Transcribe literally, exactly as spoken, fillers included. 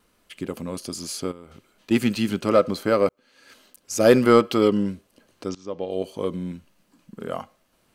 ich gehe davon aus, dass es äh, definitiv eine tolle Atmosphäre sein wird. Ähm, das ist aber auch, ähm, ja,